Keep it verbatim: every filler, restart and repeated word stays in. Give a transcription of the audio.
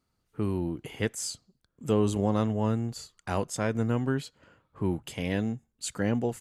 who hits those one-on-ones outside the numbers, who can scramble